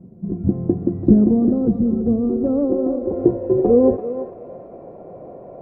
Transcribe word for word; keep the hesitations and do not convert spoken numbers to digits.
শ্যামল সুন্দর